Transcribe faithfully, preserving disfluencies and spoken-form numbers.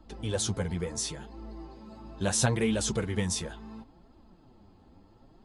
y la supervivencia. La sangre y la supervivencia.